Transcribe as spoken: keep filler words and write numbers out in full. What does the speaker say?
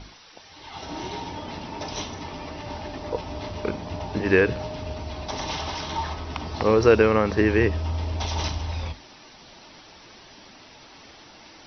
You did? What was I doing on T V?